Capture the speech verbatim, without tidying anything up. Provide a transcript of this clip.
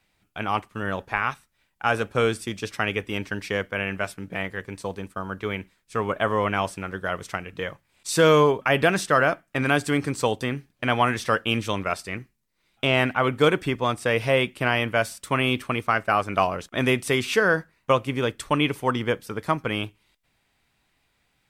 an entrepreneurial path, as opposed to just trying to get the internship at an investment bank or a consulting firm or doing sort of what everyone else in undergrad was trying to do. So I had done a startup, and then I was doing consulting, and I wanted to start angel investing. And I would go to people and say, hey, can I invest twenty thousand dollars, twenty-five thousand dollars? And they'd say, sure, but I'll give you like twenty to forty bips of the company.